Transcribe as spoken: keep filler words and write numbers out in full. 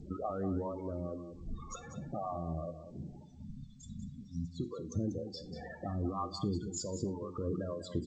the R E one um, uh, superintendent. Uh, Rob's doing consulting work right now.